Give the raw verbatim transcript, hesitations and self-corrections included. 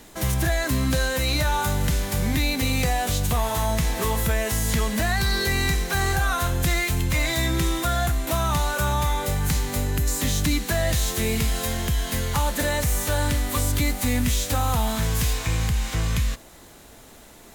Trenderia, Mini Erstval, professionell Beratung immer parat. Es ist die beste Adresse, was gibt im Staat.